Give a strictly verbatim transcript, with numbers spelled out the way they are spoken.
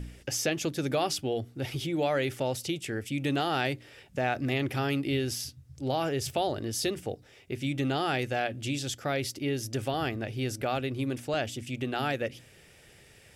essential to the gospel that you are a false teacher. If you deny that mankind is law is fallen, is sinful, if you deny that Jesus Christ is divine, that he is God in human flesh, if you deny that